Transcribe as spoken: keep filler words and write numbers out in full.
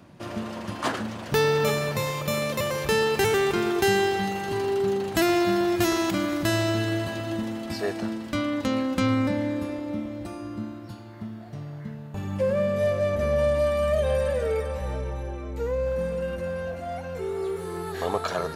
زيتا ماما خرد